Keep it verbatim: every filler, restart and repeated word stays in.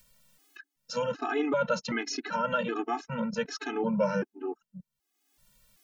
Es wurde vereinbart, dass die Mexikaner ihre Waffen und sechs Kanonen behalten durften.